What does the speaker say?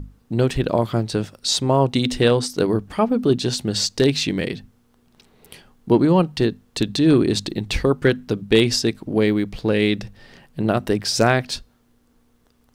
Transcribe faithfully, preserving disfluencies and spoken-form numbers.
notate all kinds of small details that were probably just mistakes you made. What we wanted to do is to interpret the basic way we played and not the exact